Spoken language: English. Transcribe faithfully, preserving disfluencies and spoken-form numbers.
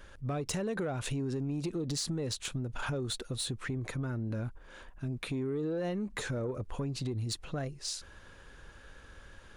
By telegraph, he was immediately dismissed from the post of Supreme Commander, and Krylenko appointed in his place.